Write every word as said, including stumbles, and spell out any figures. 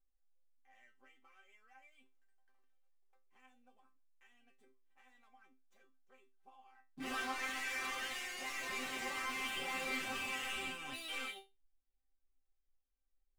Everybody ready? And the one, and the two, and the one, two, three, four.